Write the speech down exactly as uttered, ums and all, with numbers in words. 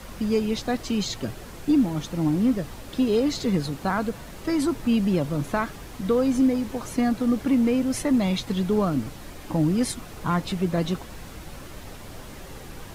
e estatística e mostram ainda que este resultado fez o P I B avançar dois vírgula cinco por cento no primeiro semestre do ano. Com isso, a atividade